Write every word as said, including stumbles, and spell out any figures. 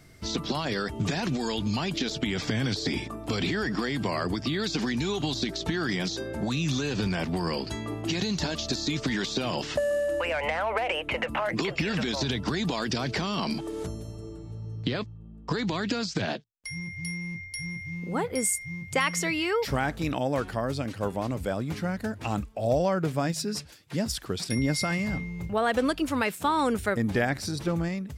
supplier, that world might just be a fantasy. But here at Graybar, with years of renewables experience, we live in that world. Get in touch to see for yourself. We are now ready to depart. Book to your visit at graybar dot com. Yep, Graybar does that. What is Dax, are you? Tracking all our cars on Carvana Value Tracker on all our devices? Yes, Kristen, yes, I am. Well, I've been looking for my phone for... In Dax's domain,